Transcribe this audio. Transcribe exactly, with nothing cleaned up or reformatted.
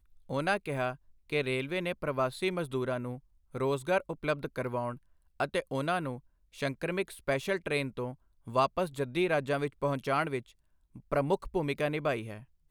ਉਨ੍ਹਾਂ ਕਿਹਾ ਕਿ ਰੇਲਵੇ ਨੇ ਪ੍ਰਵਾਸੀ ਮਜ਼ਦੂਰਾਂ ਨੂੰ ਰੋਜ਼ਗਾਰ ਉਪਲਬਧ ਕਰਵਾਉਣ ਅਤੇ ਉਨ੍ਹਾਂ ਨੂੰ ਸ਼ੰਕਰਮਿਕ ਸਪੈਸ਼ਲ ਟ੍ਰੇਨ ਤੋਂ ਵਾਪਸ ਜੱਦੀ ਰਾਜਾਂ ਵਿੱਚ ਪਹੁੰਚਾਉਣ ਵਿੱਚ ਪ੍ਰਮੁੱਖ ਭੂਮਿਕਾ ਨਿਭਾਈ ਹੈ।